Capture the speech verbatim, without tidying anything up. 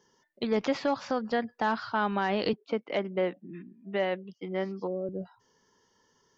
Үлэтэ суох сылдьан таах хаамаайы ыччат элбэбээбитинэн буолуо дуо